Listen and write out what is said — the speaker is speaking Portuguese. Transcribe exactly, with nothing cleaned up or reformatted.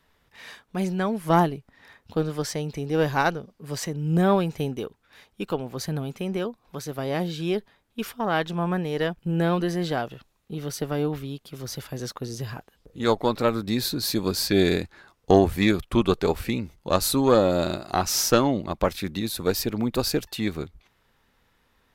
Mas não vale. Quando você entendeu errado, você não entendeu. E como você não entendeu, você vai agir e falar de uma maneira não desejável. E você vai ouvir que você faz as coisas erradas. E ao contrário disso, se você ouvir tudo até o fim, a sua ação a partir disso vai ser muito assertiva.